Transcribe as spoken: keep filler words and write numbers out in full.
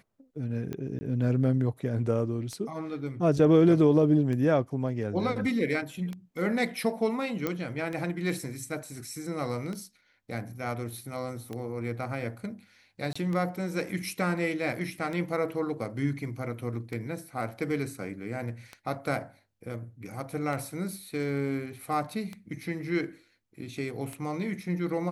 öne, önermem yok yani daha doğrusu. Anladım. Acaba öyle de olabilir mi diye aklıma geldi. Evet. Olabilir. Yani şimdi örnek çok olmayınca hocam, yani hani bilirsiniz istatistik sizin alanınız, yani daha doğrusu sizin alanınız oraya daha yakın. Yani şimdi baktığınızda üç taneyle üç tane imparatorluk var. Büyük imparatorluk denilen tarihte böyle sayılıyor. Yani hatta e, hatırlarsınız e, Fatih üçüncü şey Osmanlı'yı üçüncü Roma